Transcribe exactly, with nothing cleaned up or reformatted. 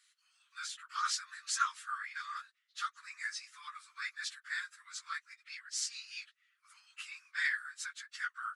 Mister Possum himself hurried on, chuckling as he thought of the way Mister Panther was likely to be received, with Old King Bear in such a temper.